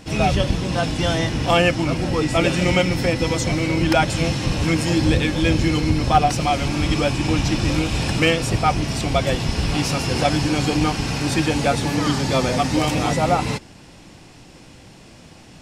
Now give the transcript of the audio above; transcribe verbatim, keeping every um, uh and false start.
Dirigeant qui vient dire rien pour nous. Ça veut dire nous-mêmes nous faisons intervention, nous nous relaxons, nous disons les jeunes nous parlent ensemble avec nous, qui doivent dire bon checker nous, mais ce n'est pas pour son bagage essentiel. Ça veut dire dans la zone, nous ces jeunes garçons, nous besoin de travail.